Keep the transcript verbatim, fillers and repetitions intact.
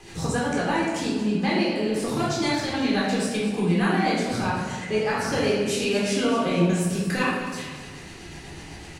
חוזרת לבית, כי נדמה לי, לפחות שני אחרים אני יודעת שעוסקים בקולינריה, יש לך אח שיש לו מזקיקה,